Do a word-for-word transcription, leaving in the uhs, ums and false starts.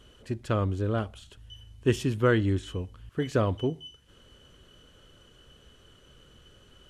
time has elapsed. This is very useful. For example,